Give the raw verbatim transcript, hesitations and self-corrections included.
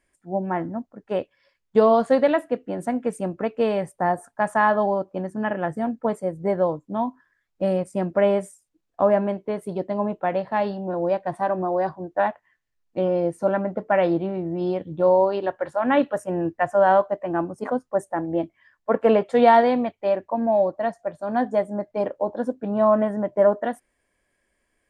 estuvo mal, ¿no? Porque yo soy de las que piensan que siempre que estás casado o tienes una relación, pues es de dos, ¿no? Eh, siempre es, obviamente, si yo tengo mi pareja y me voy a casar o me voy a juntar, eh, solamente para ir y vivir yo y la persona, y pues en caso dado que tengamos hijos, pues también. Porque el hecho ya de meter como otras personas, ya es meter otras opiniones, meter otras